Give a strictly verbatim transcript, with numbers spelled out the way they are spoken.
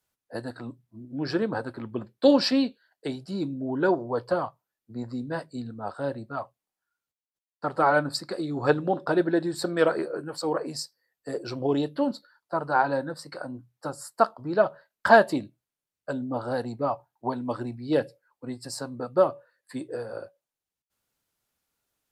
هذاك المجرم هذاك البلطوشي أيديهم ملوثة بدماء المغاربة. ترضى على نفسك أيها المنقلب الذي يسمي نفسه رئيس جمهورية تونس، ترضى على نفسك أن تستقبل قاتل المغاربة والمغربيات وليتسبب في